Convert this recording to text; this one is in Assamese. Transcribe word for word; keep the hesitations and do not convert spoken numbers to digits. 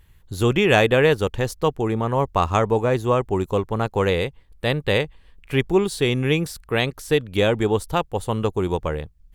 যদি ৰাইডাৰে যথেষ্ট পৰিমাণৰ পাহাৰ বগাই যোৱাৰ পৰিকল্পনা কৰে, তেন্তে ট্ৰিপল চেইনৰিংছ ক্ৰেংকছেট গিয়াৰ ব্যৱস্থা পছন্দ কৰিব পাৰে।